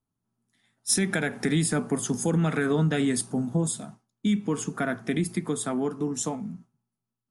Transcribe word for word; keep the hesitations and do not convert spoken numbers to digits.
Se caracteriza por su forma redonda y esponjosa, y por su característico sabor dulzón.